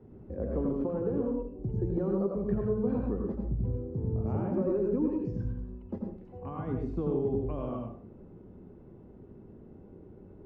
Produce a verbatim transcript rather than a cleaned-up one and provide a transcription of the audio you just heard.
And I come to find out, it's a young up-and-coming rapper. All right. Like, let's do this. All right, so, uh,